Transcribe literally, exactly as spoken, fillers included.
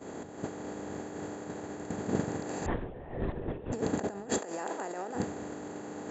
потому что я алена